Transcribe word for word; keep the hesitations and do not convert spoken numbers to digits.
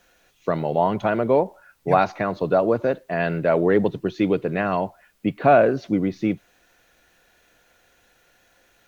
from a long time ago. Yep. Last council dealt with it, and uh, we're able to proceed with it now because we received